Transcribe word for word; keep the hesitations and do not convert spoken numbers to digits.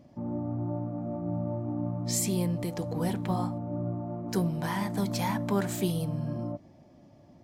Siente tu cuerpo tumbado ya por fin.